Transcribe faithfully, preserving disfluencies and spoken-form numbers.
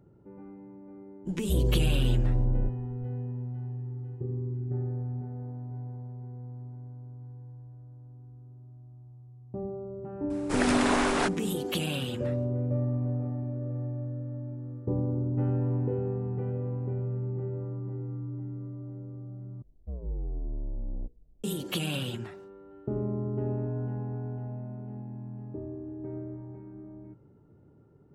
B game. B game. E game.